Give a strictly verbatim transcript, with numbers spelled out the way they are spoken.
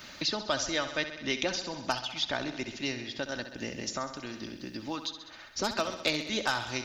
L'élection passée, en fait, les gars se sont battus jusqu'à aller vérifier les résultats dans les, les, les centres de, de, de, de vote. Ça a quand même aidé à